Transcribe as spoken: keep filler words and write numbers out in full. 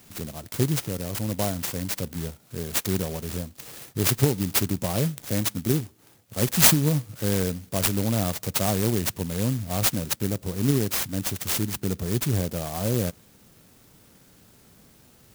generelt kritiske, og der er også nogle af Bayerns fans, der bliver øh, stødt over det her. F C K ville til Dubai, fansene blev rigtig sure. Øh, Barcelona har haft Qatar Airways på maven, Arsenal spiller på Emirates, Manchester City spiller på Etihad og ejet af